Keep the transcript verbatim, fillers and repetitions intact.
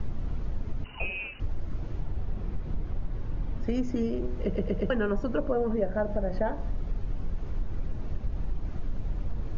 Sí, sí. Bueno, nosotros podemos viajar para allá.